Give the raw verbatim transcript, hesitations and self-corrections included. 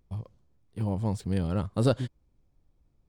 ja, vad fan ska man göra? Alltså,